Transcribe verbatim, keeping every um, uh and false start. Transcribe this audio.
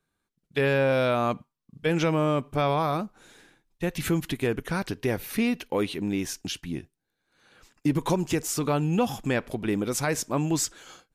Der Benjamin Pavard, der hat die fünfte gelbe Karte. Der fehlt euch im nächsten Spiel. Ihr bekommt jetzt sogar noch mehr Probleme. Das heißt, man muss